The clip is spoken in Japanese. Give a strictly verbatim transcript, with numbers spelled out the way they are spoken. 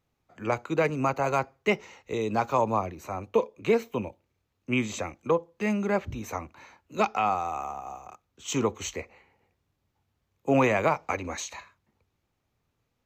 ラクダにまたがって、えー、中尾まわりさんとゲストのミュージシャン、ロッテングラフィティさんが収録して、オンエアがありました。